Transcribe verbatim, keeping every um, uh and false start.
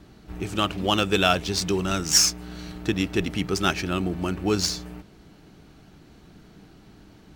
if not one of the largest donors to the, to the People's National Movement, was